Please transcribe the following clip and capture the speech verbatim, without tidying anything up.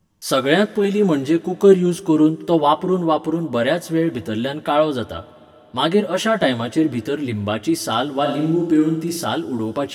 सगळ्यांत पयलीं म्हणजे कुकर यूज करून तो वापरून वापरून बऱ्याच वेळ भितरल्यान काळो जाता. मागीर अशा टायमाचेर भितर लिंबाची साल वा लिंबू पिळून ती साल उडोवपाची